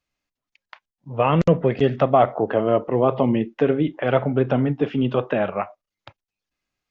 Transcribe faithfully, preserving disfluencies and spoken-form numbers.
Vano poiché il tabacco che aveva provato a mettervi era completamente finito a terra.